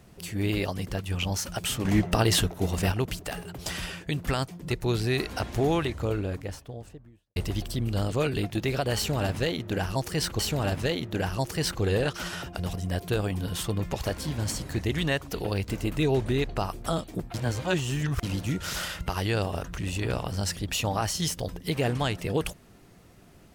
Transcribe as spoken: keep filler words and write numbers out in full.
Tué en état d'urgence absolue par les secours vers l'hôpital. Une plainte déposée à Pau, l'école Gaston Phébus était victime d'un vol et de dégradation à la veille de la rentrée scolaire. À la veille de la rentrée scolaire, un ordinateur, une sono portative ainsi que des lunettes auraient été dérobés par un ou plusieurs individus. Par ailleurs, plusieurs inscriptions racistes ont également été retrouvées.